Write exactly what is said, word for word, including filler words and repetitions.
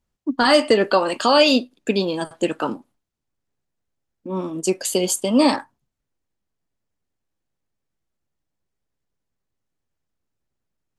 生えてるかもね。可愛いプリンになってるかも。うん、熟成してね。